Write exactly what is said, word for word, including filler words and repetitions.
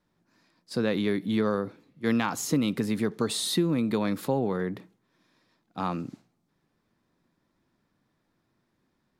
so that you're you're you're not sinning. Because if you're pursuing going forward, um,